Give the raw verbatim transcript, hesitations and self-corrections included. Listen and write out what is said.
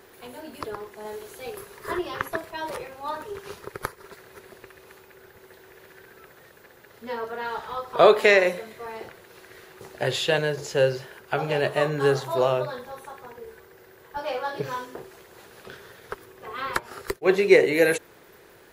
I know you don't, but I'm just saying. Honey, I'm so proud that you're vlogging. No, but I'll, I'll call okay. you for it. As Shannon says, I'm okay, going to end this hold, vlog. Hold on, don't stop vlogging. Okay, love you, Mom. Bye. What'd you get? You got a